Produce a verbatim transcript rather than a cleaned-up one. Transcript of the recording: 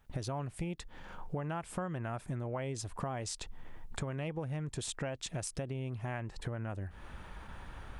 His own feet were not firm enough in the ways of Christ to enable him to stretch a steadying hand to another.